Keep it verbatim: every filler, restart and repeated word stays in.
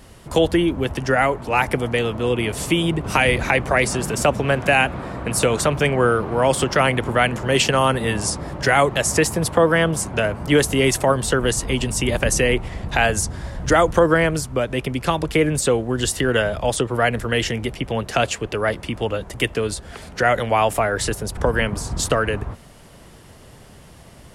Difficulty with the drought, lack of availability of feed, high high prices to supplement that. And so something we're we're also trying to provide information on is drought assistance programs. The U S D A's Farm Service Agency, F S A, has drought programs, but they can be complicated. And so we're just here to also provide information and get people in touch with the right people to, to get those drought and wildfire assistance programs started.